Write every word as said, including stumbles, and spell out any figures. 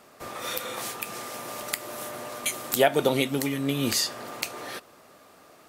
Yeah, but don't hit me with your knees.